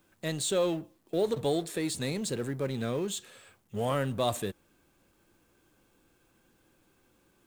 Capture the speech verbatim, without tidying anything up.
And so all the bold-faced names that everybody knows, Warren Buffett,